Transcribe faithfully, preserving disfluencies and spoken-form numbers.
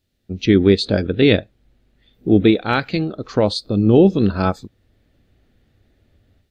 due west over there. It will be arcing across the northern half